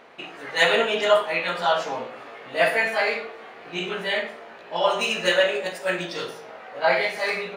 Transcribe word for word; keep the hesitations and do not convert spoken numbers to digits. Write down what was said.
revenue nature of items are shown. Left hand side represents all the revenue expenditures. Right hand side